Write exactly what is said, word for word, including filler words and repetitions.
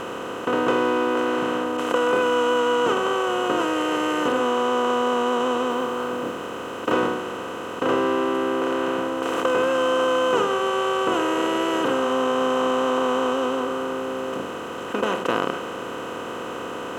Come back down.